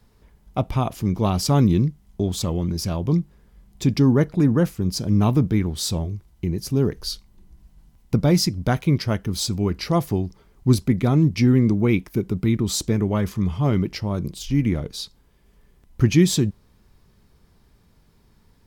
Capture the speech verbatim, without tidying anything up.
apart from Glass Onion, also on this album, to directly reference another Beatles song in its lyrics. The basic backing track of Savoy Truffle was begun during the week that the Beatles spent away from home at Trident Studios. Producer